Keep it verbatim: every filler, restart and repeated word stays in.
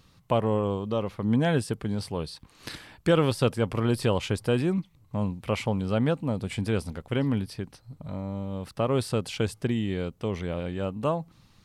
пару ударов обменялись и понеслось. Первый сет я пролетел шесть один. Он прошел незаметно. Это очень интересно, как время летит. Второй сет шесть три тоже я, я отдал.